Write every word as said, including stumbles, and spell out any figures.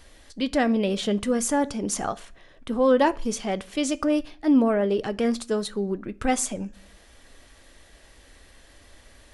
determination to assert himself, to hold up his head physically and morally against those who would repress him.